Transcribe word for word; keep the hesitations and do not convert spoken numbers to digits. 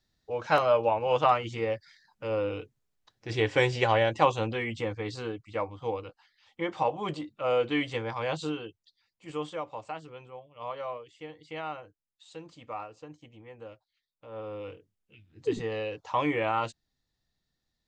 我看了网络上一些呃这些分析，好像跳绳对于减肥是比较不错的，因为跑步减呃对于减肥好像是据说是要跑三十分钟，然后要先先让身体把身体里面的呃这些糖原啊